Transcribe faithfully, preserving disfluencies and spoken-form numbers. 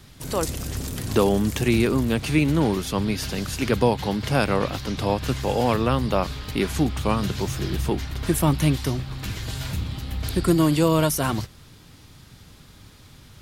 De tre unga kvinnor som misstänks ligga bakom terrorattentatet på Arlanda är fortfarande på fri fot. Hur fan tänkte hon? Hur kunde hon göra så här mot